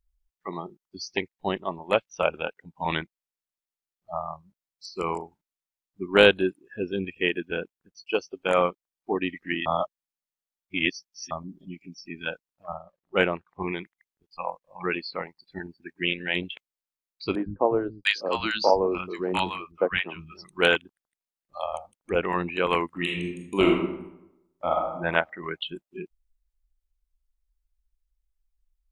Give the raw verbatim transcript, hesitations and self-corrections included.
from a distinct point on the left side of that component. Um, so the red is, has indicated that it's just about forty degrees uh, east, um, and you can see that uh, right on the component it's all already starting to turn into the green range. So these colors, these uh, colors follow uh, the range follow of the range of this red, uh, red, orange, yellow, green, blue, uh, and then after which it, it